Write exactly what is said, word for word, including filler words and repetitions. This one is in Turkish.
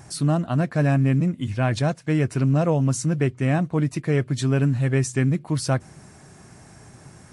sunan ana kalemlerinin ihracat ve yatırımlar olmasını bekleyen politika yapıcıların heveslerini kursak